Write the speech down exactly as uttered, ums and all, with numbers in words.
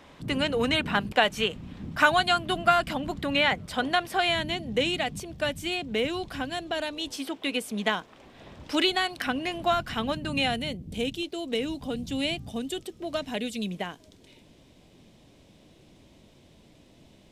등은 오늘 밤까지, 강원 영동과 경북 동해안, 전남 서해안은 내일 아침까지 매우 강한 바람이 지속되겠습니다. 불이 난 강릉과 강원 동해안은 대기도 매우 건조해 건조특보가 발효 중입니다.